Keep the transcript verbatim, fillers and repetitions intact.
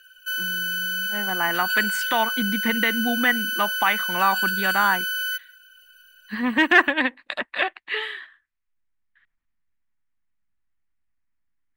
อืมไม่เป็นไรเราเป็น strong independent woman เราไปของเราคนเดียวได้